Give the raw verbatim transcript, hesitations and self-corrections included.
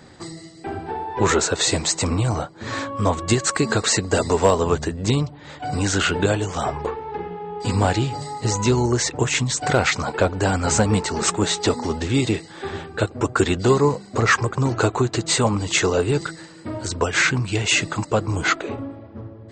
Уже совсем стемнело, но в детской, как всегда бывало в этот день, не зажигали ламп. И Мари сделалось очень страшно, когда она заметила сквозь стекла двери, как по коридору прошмыгнул какой-то темный человек с большим ящиком под мышкой.